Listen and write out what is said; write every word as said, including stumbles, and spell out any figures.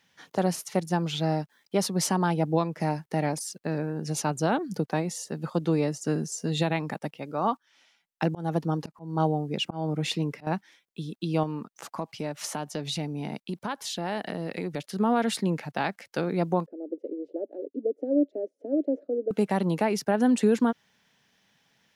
Teraz stwierdzam, że ja sobie sama jabłonkę teraz y, zasadzę, tutaj z, wyhoduję z, z ziarenka takiego, albo nawet mam taką małą, wiesz, małą roślinkę i, i ją wkopię, wsadzę w ziemię i patrzę, y, wiesz, to jest mała roślinka, tak? To jabłonka ma być za ileś lat, ale idę cały czas, cały czas chodzę do piekarnika i sprawdzam, czy już mam